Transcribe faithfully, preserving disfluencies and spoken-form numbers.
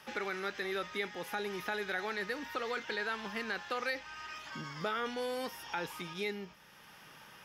Pero bueno, no he tenido tiempo. Salen y salen dragones. De un solo golpe le damos en la torre. Vamos al siguiente.